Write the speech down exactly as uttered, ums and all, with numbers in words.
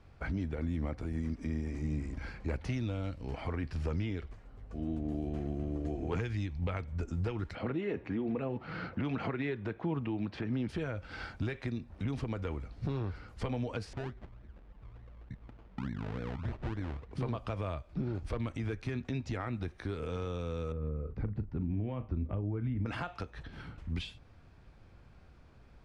حميد علي معناتها يعطينا حريه الضمير، وهذه بعد دولة الحريات. اليوم راهو اليوم الحريات داكورد ومتفاهمين فيها، لكن اليوم فما دولة، فما مؤسسات، فما قضاء، فما اذا كان انت عندك أه تحب مواطن او ولي من حقك باش